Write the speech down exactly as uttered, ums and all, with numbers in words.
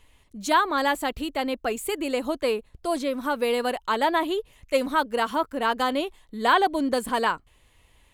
ज्या मालासाठी त्याने पैसे दिले होते तो जेव्हा वेळेवर आला नाही तेव्हा ग्राहक रागाने लालबुंद झाला.